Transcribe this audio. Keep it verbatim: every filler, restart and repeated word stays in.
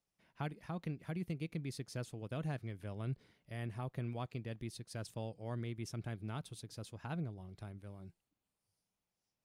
How do, how can how do you think it can be successful without having a villain? And how can Walking Dead be successful, or maybe sometimes not so successful, having a longtime villain?